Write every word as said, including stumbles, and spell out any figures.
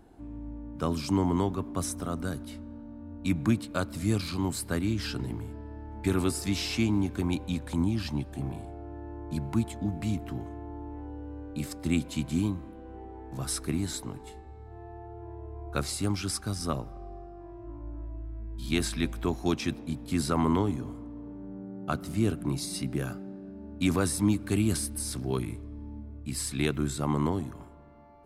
должно много пострадать и быть отвержено старейшинами, первосвященниками и книжниками, и быть убиту, и в третий день воскреснуть. Ко всем же сказал: если кто хочет идти за Мною, отвергни себя и возьми крест свой, и следуй за Мною.